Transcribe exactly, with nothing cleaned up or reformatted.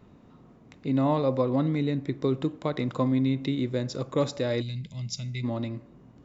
In all, about one million people took part in community events across the island on Sunday morning.